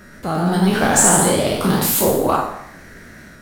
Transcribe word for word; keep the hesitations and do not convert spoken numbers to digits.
för en människa så hade jag kunnat få